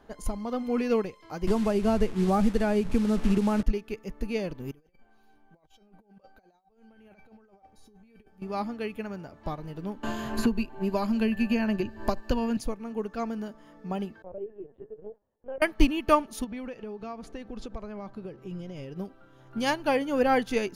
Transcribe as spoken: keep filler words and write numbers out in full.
സമ്മതം മൂളിയതോടെ അധികം വൈകാതെ വിവാഹിതരായിരിക്കുമെന്ന തീരുമാനത്തിലേക്ക് എത്തുകയായിരുന്നു ഇരുവരും. വർഷങ്ങൾക്ക് മുമ്പ് കലാഭവൻ മണി അടക്കമുള്ളവർ സുബി ഒരു വിവാഹം കഴിക്കണമെന്ന് പറഞ്ഞിരുന്നു. സുബി വിവാഹം കഴിക്കുകയാണെങ്കിൽ പത്ത് പവൻ സ്വർണം കൊടുക്കാമെന്ന് മണി പറയുകയായിരുന്നു. നടൻ ടിനി ടോം സുബിയുടെ രോഗാവസ്ഥയെക്കുറിച്ച് പറഞ്ഞ വാക്കുകൾ ഇങ്ങനെയായിരുന്നു: ഞാൻ കഴിഞ്ഞ ഒരാഴ്ചയായി